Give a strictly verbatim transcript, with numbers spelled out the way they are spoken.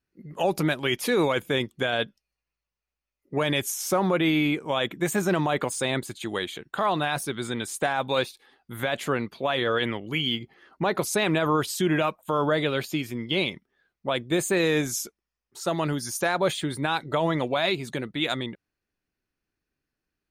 ultimately, too, I think that when it's somebody like, this isn't a Michael Sam situation. Carl Nassib is an established veteran player in the league. Michael Sam never suited up for a regular season game. Like, this is someone who's established, who's not going away. He's going to be, I mean,